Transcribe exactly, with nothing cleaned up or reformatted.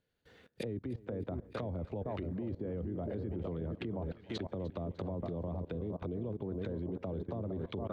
Ei pisteitä, kauhean floppi. Biisi ei ole hyvä, esitys oli ihan kiva. Sitten sanotaan, että valtion rahat ei riittänyt ilotulitteisiin, mitä olisi tarvittu.